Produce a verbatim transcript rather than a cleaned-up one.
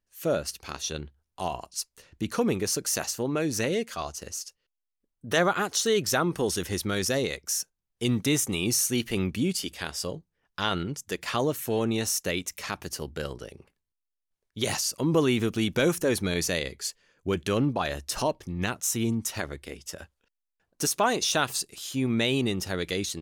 First passion, art. Becoming a successful mosaic artist. There are actually examples of his mosaics in Disney's Sleeping Beauty Castle and the California State Capitol building. Yes, unbelievably, both those mosaics were done by a top Nazi interrogator. Despite Schaff's humane interrogation